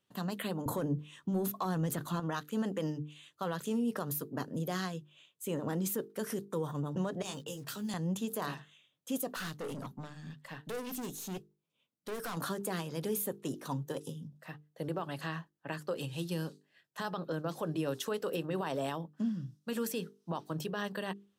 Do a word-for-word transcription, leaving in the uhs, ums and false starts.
ทำให้ใครบางคน move on มาจากความรักที่มันเป็นความรักที่ไม่มีความสุขแบบนี้ได้สิ่งสำคัญที่สุดก็คือตัวของน้องมดแดงเองเท่านั้นที่จะที่จะพาตัวเองออกมาด้วยวิธีคิดด้วยความเข้าใจและด้วยสติของตัวเองค่ะถึงได้บอกไงคะรักตัวเองให้เยอะถ้าบังเอิญว่าคนเดียวช่วยตัวเองไม่ไหวแล้วไม่รู้สิบอกคนที่บ้านก็ได้